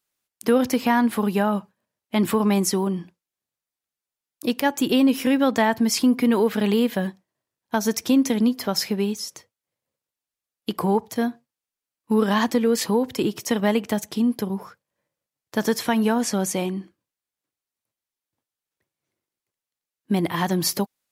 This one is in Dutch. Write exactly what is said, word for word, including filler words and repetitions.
door te gaan voor jou en voor mijn zoon. Ik had die ene gruweldaad misschien kunnen overleven, als het kind er niet was geweest. Ik hoopte, hoe radeloos hoopte ik terwijl ik dat kind droeg, dat het van jou zou zijn. Mijn adem stokte